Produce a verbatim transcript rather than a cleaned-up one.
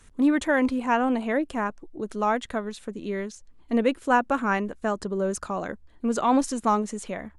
When he returned, he had on a hairy cap with large covers for the ears and a big flap behind that fell to below his collar and was almost as long as his hair.